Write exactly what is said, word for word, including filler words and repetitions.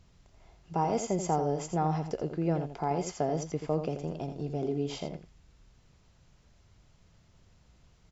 Buyers and sellers now have to agree on a price first before getting an evaluation